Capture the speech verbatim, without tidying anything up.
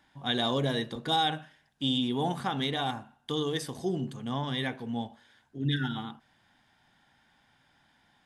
a la hora de tocar, y Bonham era todo eso junto, ¿no? Era como una...